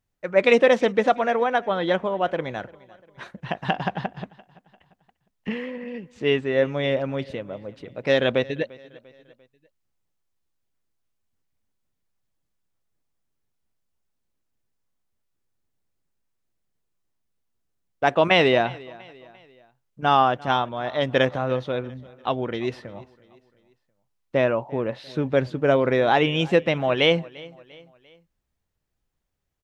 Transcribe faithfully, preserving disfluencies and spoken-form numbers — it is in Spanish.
Ve que la historia se empieza a poner buena cuando ya el juego va a terminar. Sí, sí, es muy, es muy chimba, muy chimba. Que de repente te- la comedia. No, chamo, eh, entre estas dos es aburridísimo. Te lo juro, es súper, súper aburrido. Al inicio te molesta.